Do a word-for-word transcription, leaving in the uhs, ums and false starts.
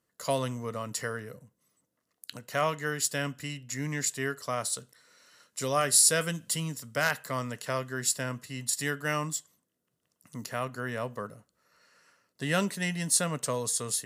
Collingwood, Ontario. A Calgary Stampede Junior Steer Classic. July seventeenth, back on the Calgary Stampede Steer Grounds in Calgary, Alberta. The Young Canadian Simmental Association